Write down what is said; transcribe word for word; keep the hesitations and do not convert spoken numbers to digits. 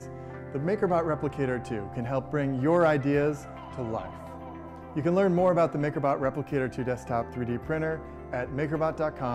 The MakerBot Replicator two can help bring your ideas to life. You can learn more about the MakerBot Replicator two desktop three D printer at makerbot dot com.